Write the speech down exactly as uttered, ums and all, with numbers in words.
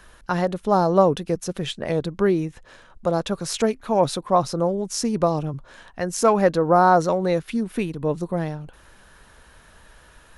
I had to fly low to get sufficient air to breathe, but I took a straight course across an old sea bottom, and so had to rise only a few feet above the ground.